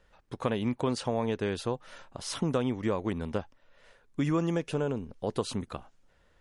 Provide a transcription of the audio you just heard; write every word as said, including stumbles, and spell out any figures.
북한의 인권 상황에 대해서 상당히 우려하고 있는데 의원님의 견해는 어떻습니까?